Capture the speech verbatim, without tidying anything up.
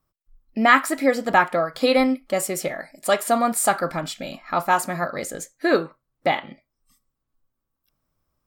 Max appears at the back door. Caden, guess who's here? It's like someone sucker punched me. How fast my heart races. Who? Ben.